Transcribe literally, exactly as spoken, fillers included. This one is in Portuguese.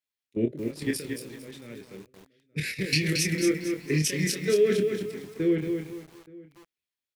Pouco, eu consegui essa versão imaginária, sabe? A gente vai seguindo a gente segue isso até hoje, até hoje, até hoje.